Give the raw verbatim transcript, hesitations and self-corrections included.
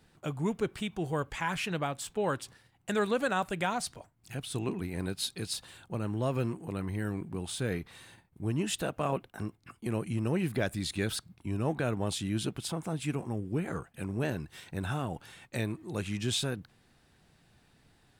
a group of people who are passionate about sports, and they're living out the gospel. Absolutely, and it's it's what I'm loving, what I'm hearing Will say. When you step out and, you know, you know you've got these gifts, you know God wants to use it, but sometimes you don't know where and when and how. And like you just said,